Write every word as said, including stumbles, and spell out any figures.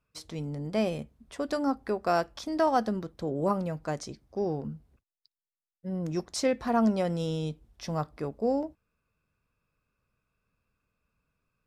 수도 있는데 초등학교가 킨더가든부터 오 학년까지 있고 음, 육, 칠, 팔 학년이 중학교고